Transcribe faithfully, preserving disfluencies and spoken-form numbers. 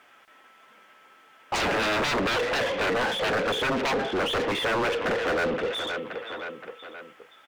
Alrededor de esta escena se representan los episodios precedentes.